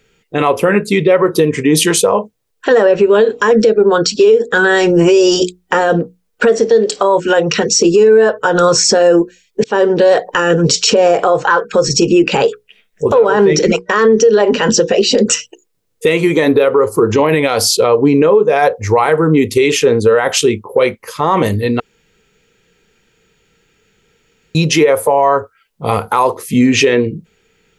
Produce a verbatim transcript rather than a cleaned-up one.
And I'll turn it to you, Deborah, to introduce yourself. Hello, everyone. I'm Deborah Montague, and I'm the um, president of Lung Cancer Europe and also the founder and chair of ALK Positive U K. Well, oh, and, an, and a lung cancer patient. Thank you again, Deborah, for joining us. Uh, we know that driver mutations are actually quite common in E G F R, uh, ALK fusion,